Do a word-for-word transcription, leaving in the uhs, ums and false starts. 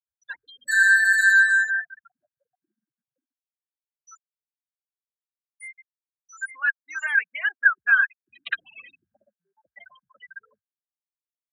Let's do that again sometime.